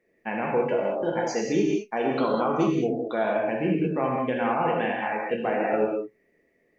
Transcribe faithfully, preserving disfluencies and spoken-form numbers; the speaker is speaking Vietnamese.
à, nó hỗ trợ, tức Hải sẽ viết, Hải yêu cầu nó viết một uh, Hải viết một cái prompt cho nó để mà Hải trình bày là ừ,